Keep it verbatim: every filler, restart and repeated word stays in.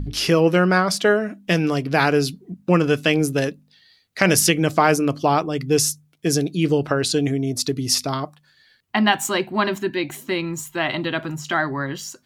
kill their master. And like, that is one of the things that kind of signifies in the plot, like this is an evil person who needs to be stopped. And that's like one of the big things that ended up in Star Wars.